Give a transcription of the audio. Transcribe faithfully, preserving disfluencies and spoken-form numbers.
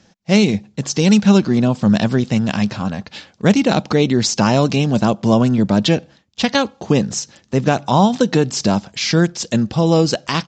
Hey, it's Danny Pellegrino from Everything Iconic. Ready to upgrade your style game without blowing your budget? Check out Quince. They've got all the good stuff, shirts and polos,